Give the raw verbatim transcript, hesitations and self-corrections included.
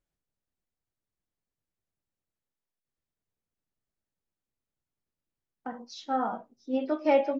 अच्छा, ये तो खैर तुम